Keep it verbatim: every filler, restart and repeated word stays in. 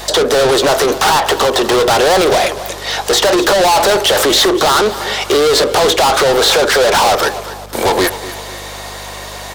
there was nothing practical to do about it anyway. The study co-author, Jeffrey Supran, is a postdoctoral researcher at Harvard. What we